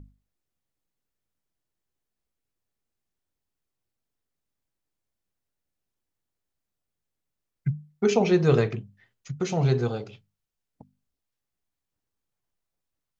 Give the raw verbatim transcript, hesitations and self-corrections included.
Tu peux changer de règle. Tu peux changer de règle.